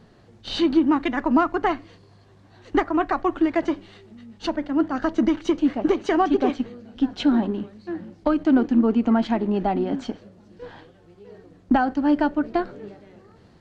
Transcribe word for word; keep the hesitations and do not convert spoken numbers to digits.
শিগগির মাকে ডাকো। মা কোথায়? দেখো আমার কাপড় খুলে গেছে, সবাই কেমন তাকাচ্ছে দেখছে। ঠিক আছে দেখছে আমার দিকে। কিচ্ছু হয়নি, ওই তো নতুন বৌদি তোমার শাড়ি নিয়ে দাঁড়িয়ে আছে। দাও তো ভাই কাপড়টা।